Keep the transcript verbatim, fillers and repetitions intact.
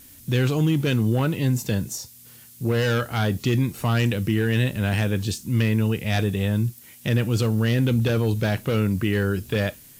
there's only been one instance where I didn't find a beer in it and I had to just manually add it in. And it was a random Devil's Backbone beer that